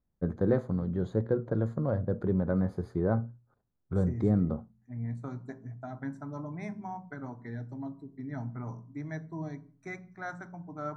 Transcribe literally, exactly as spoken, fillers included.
El teléfono, yo sé que el teléfono es de primera necesidad, lo Sí, sí, entiendo. en eso te- estaba pensando lo mismo, pero quería tomar tu opinión. Pero dime tú, ¿eh, ¿qué clase de computadora